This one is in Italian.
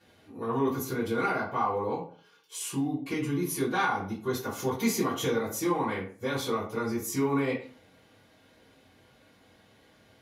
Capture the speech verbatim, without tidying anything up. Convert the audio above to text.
una valutazione generale a Paolo su che giudizio dà di questa fortissima accelerazione verso la transizione